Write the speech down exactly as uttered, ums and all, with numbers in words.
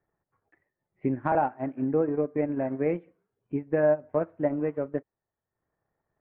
Sinhala, an Indo-European language, is the first language of the